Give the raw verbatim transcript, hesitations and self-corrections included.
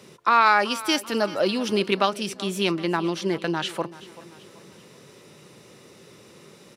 А, естественно, южные прибалтийские земли нам нужны, это наш форпост.